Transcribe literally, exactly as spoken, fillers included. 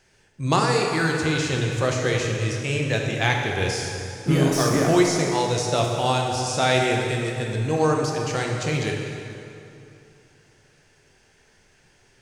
My irritation and frustration is aimed at the activists who yes, are yeah. voicing all this stuff on society and, and, and the norms and trying to change it.